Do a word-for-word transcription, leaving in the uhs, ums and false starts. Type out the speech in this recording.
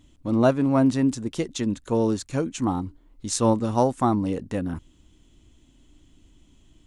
When Levin went into the kitchen to call his coachman, he saw the whole family at dinner.